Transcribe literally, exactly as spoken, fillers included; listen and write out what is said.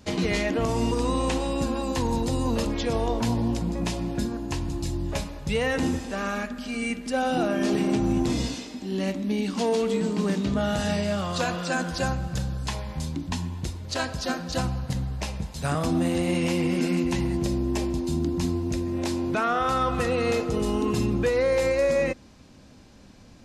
Quiero mucho, viens aquí, darling. Let me hold you in my arms. Cha cha cha, cha cha cha. Dame, dame un beso.